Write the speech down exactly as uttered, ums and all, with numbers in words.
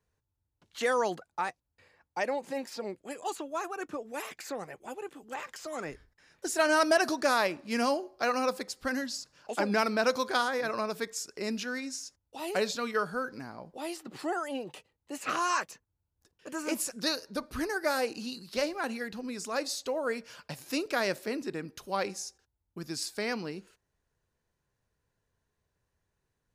Gerald, I I don't think some... Wait, also, why would I put wax on it? Why would I put wax on it? Listen, I'm not a medical guy, you know? I don't know how to fix printers. Also, I'm not a medical guy. I don't know how to fix injuries. Why is, I just know you're hurt now. Why is the printer ink this hot? It doesn't... It's the, the printer guy, he came out here, he told me his life story. I think I offended him twice with his family.